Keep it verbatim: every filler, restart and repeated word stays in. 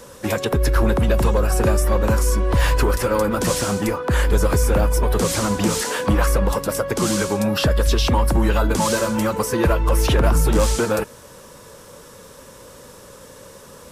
بی حرکت تکونت میدم تا با رقص دست تا برقصی تو اختراع من تا تهم بیا رضا حس رقص با تو تا تنم بیاد میرقصم بخواد وسط گلوله و موشک از چشمات بوی قلب مادرم میاد واسه یه رقاصی که رقص و یاد ببره